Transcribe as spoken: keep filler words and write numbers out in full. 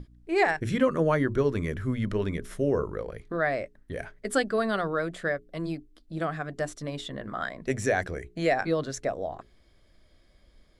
Yeah. If you don't know why you're building it, who are you building it for, really? Right. Yeah. It's like going on a road trip and you, you don't have a destination in mind. Exactly. Yeah. You'll just get lost.